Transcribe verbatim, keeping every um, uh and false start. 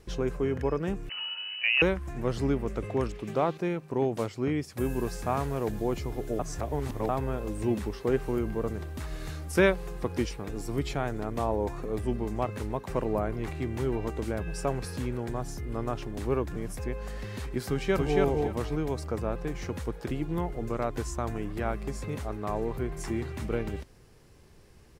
шлейфові борони. Важливо також додати про важливість вибору саме робочого офісу, саме зубу шлейфової борони. Це фактично звичайний аналог зубів марки Макфарлайн, який ми виготовляємо самостійно у нас на нашому виробництві. І в свою чергу, чергу важливо сказати, що потрібно обирати саме якісні аналоги цих брендів.